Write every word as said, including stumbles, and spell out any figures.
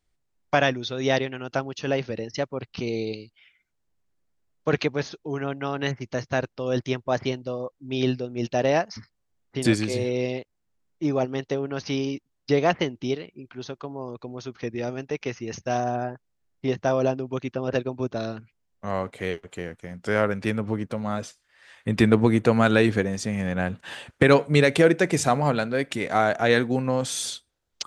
para el uso diario no nota mucho la diferencia porque, porque pues uno no necesita estar todo el tiempo haciendo mil, dos mil tareas, Sí, sino sí, sí. que igualmente uno sí llega a sentir, incluso como, como subjetivamente, que sí está, sí está volando un poquito más el computador. Ok, ok, ok. Entonces ahora entiendo un poquito más, entiendo un poquito más la diferencia en general. Pero mira que ahorita que estábamos hablando de que hay, hay algunos